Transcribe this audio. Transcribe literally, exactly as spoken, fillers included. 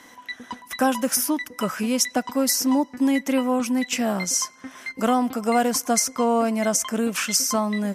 В каждых сутках есть такой смутный и тревожный час. Громко говорю с тоской, не раскрывши сонных